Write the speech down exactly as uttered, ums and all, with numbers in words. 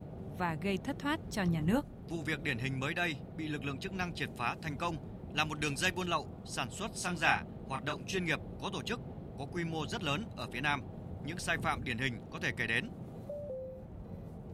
và gây thất thoát cho nhà nước. Vụ việc điển hình mới đây bị lực lượng chức năng triệt phá thành công là một đường dây buôn lậu, sản xuất xăng giả, hoạt động chuyên nghiệp, có tổ chức, có quy mô rất lớn ở phía Nam. Những sai phạm điển hình có thể kể đến: